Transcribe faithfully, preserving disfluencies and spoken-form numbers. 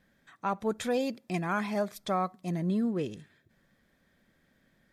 are portrayed in our health talk in a new way.